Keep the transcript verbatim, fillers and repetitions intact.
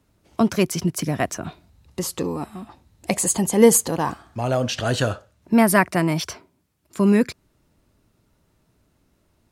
und dreht sich eine Zigarette. Bist du äh, Existenzialist, oder? Maler und Streicher. Mehr sagt er nicht. Womöglich